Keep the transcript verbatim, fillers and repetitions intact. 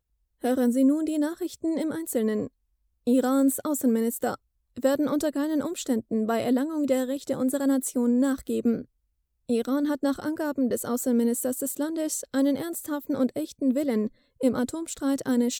Hören Sie nun die Nachrichten im Einzelnen. Irans Außenminister werden unter keinen Umständen bei Erlangung der Rechte unserer Nation nachgeben. Iran hat nach Angaben des Außenministers des Landes einen ernsthaften und echten Willen, im Atomstreit eine